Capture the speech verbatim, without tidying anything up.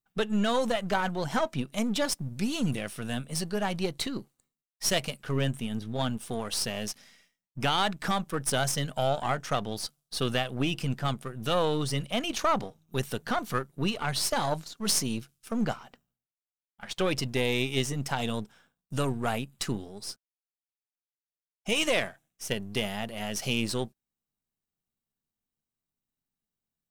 But know that God will help you, and just being there for them is a good idea too. Second Corinthians one four says, God comforts us in all our troubles, so that we can comfort those in any trouble with the comfort we ourselves receive from God. Our story today is entitled, The Right Tools. Hey there, said Dad as Hazel